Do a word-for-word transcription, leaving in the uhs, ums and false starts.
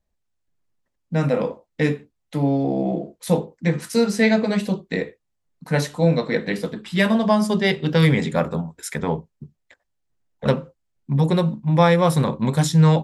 なんだろう。えっと、そう。で、普通声楽の人って、クラシック音楽やってる人ってピアノの伴奏で歌うイメージがあると思うんですけど、ただ僕の場合はその昔の